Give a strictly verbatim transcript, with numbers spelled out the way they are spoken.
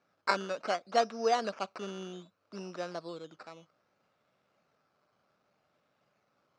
hanno, cioè già due hanno fatto un, un gran lavoro, diciamo.